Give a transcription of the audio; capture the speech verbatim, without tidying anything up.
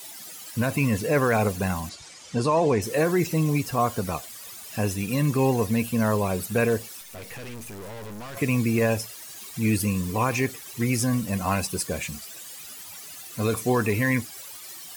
Nothing is ever out of bounds. As always, everything we talk about has the end goal of making our lives better by cutting through all the marketing B S using logic, reason, and honest discussions. I look forward to hearing